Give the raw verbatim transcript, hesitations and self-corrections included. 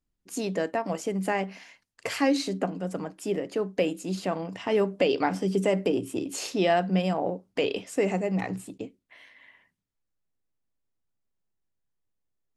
记得，但我现在开始懂得怎么记了。就北极熊它有北嘛，所以就在北极；企鹅没有北，所以它在南极。